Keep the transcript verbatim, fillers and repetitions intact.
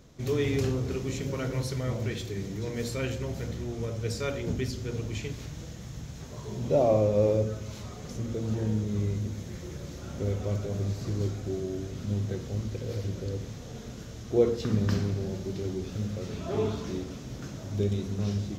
Doi, Drăgușin până că nu se mai oprește. E un mesaj nou pentru adversari, opriți-l pe Drăgușin? Da, suntem buni pe partea ofensivă cu multe contre, adică oricine nu numai cu Drăgușin, ca și Denis Man și